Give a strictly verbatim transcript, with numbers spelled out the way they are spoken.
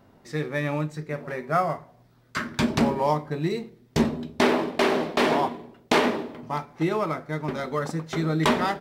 Você vem aonde você quer pregar, ó. Coloca ali. Ó. Bateu, ela quer quando agora você tira o alicate.